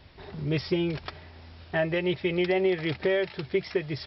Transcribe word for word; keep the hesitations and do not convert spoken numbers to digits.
missing, and then if you need any repair to fix the display